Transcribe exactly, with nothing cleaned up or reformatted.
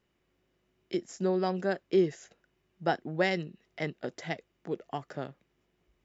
it's no longer if but when an attack would occur